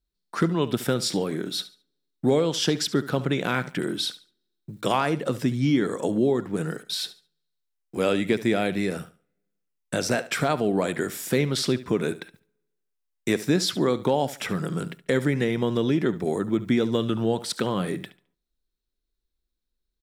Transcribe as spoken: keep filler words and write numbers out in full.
criminal defense lawyers, Royal Shakespeare Company actors, Guide of the Year award winners. Well, you get the idea. As that travel writer famously put it, if this were a golf tournament, every name on the leaderboard would be a London Walks guide.